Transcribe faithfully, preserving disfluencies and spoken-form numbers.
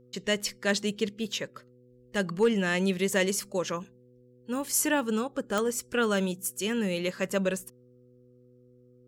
считать каждый кирпичик. Так больно они врезались в кожу. Но все равно пыталась проломить стену или хотя бы растворить.